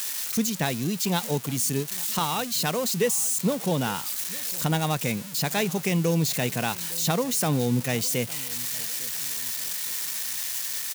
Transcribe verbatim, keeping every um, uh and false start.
藤田雄一がお送りする「はーい社労士です」のコーナー。神奈川県社会保険労務士会から社労士さんをお迎えして